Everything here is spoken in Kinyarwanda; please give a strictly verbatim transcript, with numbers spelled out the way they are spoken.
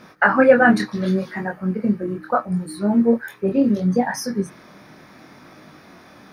aho yabanje kumenyekana ku ndirimbo yitwa Umuzungu yaririmbye asubiza